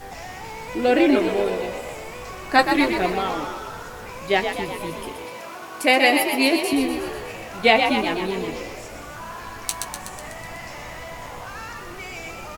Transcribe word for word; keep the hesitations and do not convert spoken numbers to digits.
Lorino Mondi, Catherine Kamau, Jackie Vite, Terence Creative, Jackie Nyamini.